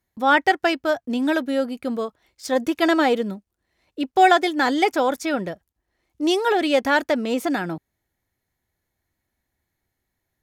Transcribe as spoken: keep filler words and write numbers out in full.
Water pipe നിങ്ങൾ ഉപയോഗിക്കുമ്പോ ശ്രദ്ധിക്കണമായിരുന്നു. ഇപ്പോൾ അതിൽ നല്ല ചോർച്ചയുണ്ട്! നിങ്ങൾ ഒരു യഥാർത്ഥ മേസൺ ആണോ?